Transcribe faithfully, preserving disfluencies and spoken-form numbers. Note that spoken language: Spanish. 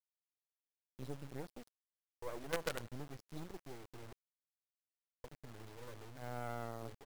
¿No son propuestas? O hay una de Tarantino que siempre que... que me llega la ley. Ah...